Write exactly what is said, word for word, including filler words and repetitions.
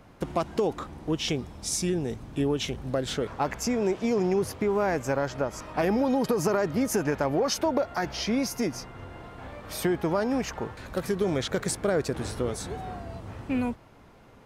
Поток очень сильный и очень большой. Активный ил не успевает зарождаться, а ему нужно зародиться для того, чтобы очистить всю эту вонючку. Как ты думаешь, как исправить эту ситуацию? Ну,